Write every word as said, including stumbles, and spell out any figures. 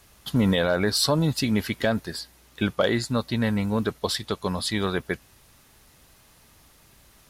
Los minerales son insignificantes, el país no tiene ningún depósito conocido de petróleo.